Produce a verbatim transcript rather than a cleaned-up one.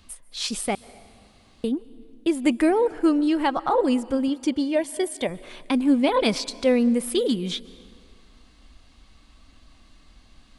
She said, "Is the girl whom you have always believed to be your sister and who vanished during the siege."